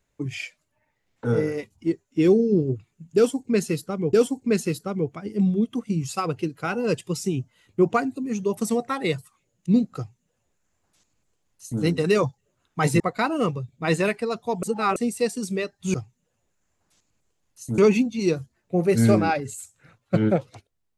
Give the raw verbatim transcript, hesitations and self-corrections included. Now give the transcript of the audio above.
É, eu, Deus que eu comecei a estudar, meu, Deus que eu comecei a estudar, meu pai é muito rígido, sabe? Aquele cara, tipo assim, meu pai nunca me ajudou a fazer uma tarefa, nunca. Sim. Você entendeu? Mas ele pra caramba, mas era aquela cobrança da área sem ser esses métodos. Sim. Hoje em dia, convencionais. Hum.